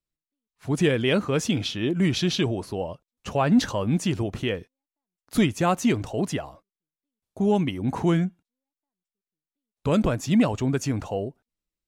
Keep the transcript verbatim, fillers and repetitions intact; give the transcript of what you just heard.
福建联合信实律师事务所传承纪录片最佳镜头奖，郭明坤。短短几秒钟的镜头，